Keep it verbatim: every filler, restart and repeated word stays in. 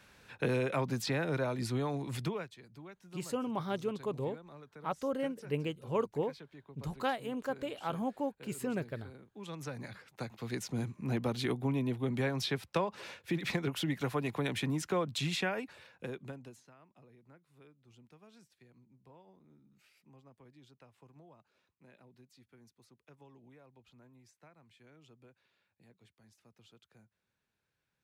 audycję realizują w duecie. Kishan महाजन को दो आतो रेन रेंगेज हड़ को धोखा एम काते आरहों को किसण कना urządzeniach, tak powiedzmy najbardziej ogólnie, nie wgłębiając się w to. Filip Jędruk przy mikrofonie, kłaniam się nisko. Dzisiaj będę sam, ale jednak w dużym towarzystwie, bo można powiedzieć, że ta formuła audycji w pewien sposób ewoluuje, albo przynajmniej staram się, żeby jakoś Państwa troszeczkę